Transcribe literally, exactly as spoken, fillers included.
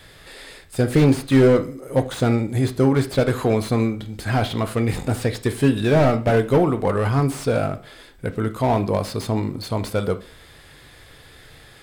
Sen finns det ju också en historisk tradition som härstammar från nittonhundrasextiofyra, Barry Goldwater och hans eh, republikan då, alltså som, som ställde upp.